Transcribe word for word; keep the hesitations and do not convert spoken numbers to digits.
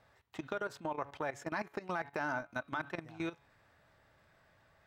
to go to a smaller place. And I think like that, Mountain View,